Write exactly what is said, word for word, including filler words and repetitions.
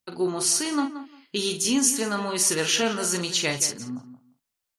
дорогому сыну, единственному и совершенно замечательному.